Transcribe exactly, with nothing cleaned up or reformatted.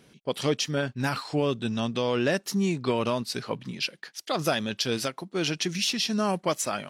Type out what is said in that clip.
Podchodźmy na chłodno do letnich, gorących obniżek. Sprawdzajmy, czy zakupy rzeczywiście się nam opłacają.